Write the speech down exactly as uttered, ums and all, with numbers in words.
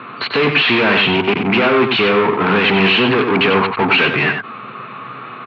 Z tej przyjaźni biały kieł weźmie żywy udział w pogrzebie.